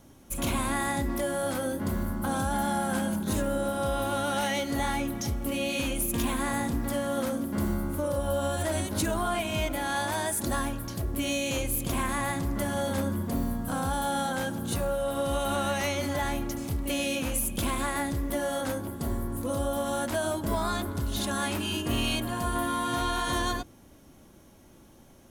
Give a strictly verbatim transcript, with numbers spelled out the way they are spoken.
Candle of joy, light this candle for the joy in us. Light this candle of joy, light this candle for the one shining in us.